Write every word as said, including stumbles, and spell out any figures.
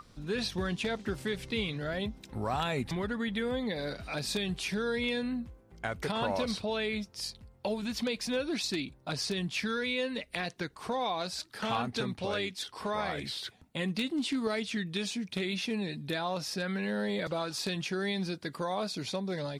This, we're in chapter fifteen, right? Right. What are we doing? A, a centurion at the contemplates... cross. Oh, this makes another C. A centurion at the cross contemplates, contemplates Christ. Christ. And didn't you write your dissertation at Dallas Seminary about centurions at the cross or something like